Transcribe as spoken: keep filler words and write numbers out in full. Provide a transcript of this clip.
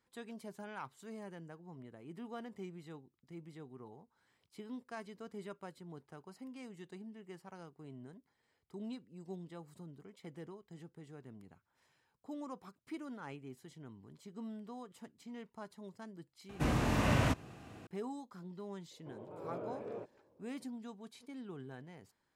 적인 재산을 압수해야 된다고 봅니다. 이들과는 대비적, 대비적으로 지금까지도 대접받지 못하고 생계 유지도 힘들게 살아가고 있는 독립유공자 후손들을 제대로 대접해줘야 됩니다. 콩으로 박필훈 아이디 쓰시는 분, 지금도 친일파 청산 늦지. 배우 강동원 씨는 과거 외증조부 친일 논란에